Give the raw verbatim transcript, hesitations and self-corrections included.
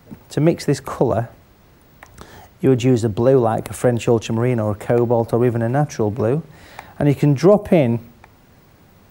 To mix this colour, you would use a blue like a French ultramarine or a cobalt or even a natural blue, and you can drop in